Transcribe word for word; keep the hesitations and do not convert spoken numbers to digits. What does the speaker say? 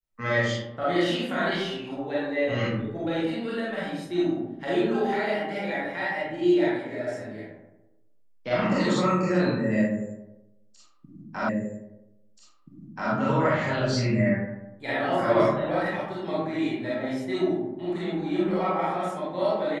ماشي. طب يا شيف معلش، هو ال- امم الكوبايتين دول لما هيستووا هيملوا حاجه قدها، يعني حاجه قد ايه يعني هتتغسل يعني؟ يعني انت يوصلك كده ال- قبل ربع الحله سنه يعني. يعني قصدي او مثلا دلوقتي حطيت مجين، لما يستووا ممكن يبقوا يملوا اربع خمس مجات ولا